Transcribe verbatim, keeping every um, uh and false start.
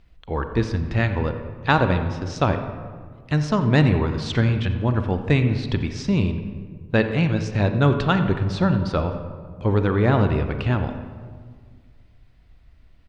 or disentangle it out of Amos's sight. And so many were the strange and wonderful things to be seen that Amos had no time to concern himself over the reality of a camel.